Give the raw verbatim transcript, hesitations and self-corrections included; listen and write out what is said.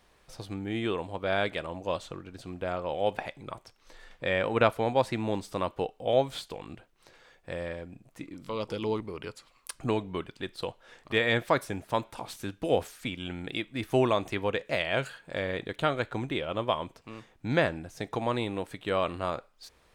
Så som myror, de har vägar, de rör sig och det är liksom där avhägnat. Eh, och där får man bara se monsterna på avstånd. Eh, till, för att det är lågbudget. Lågbudget, lite så. Det är faktiskt en fantastiskt bra film i, i förhållande till vad det är. Eh, jag kan rekommendera den varmt. Mm. Men sen kom man in och fick göra den här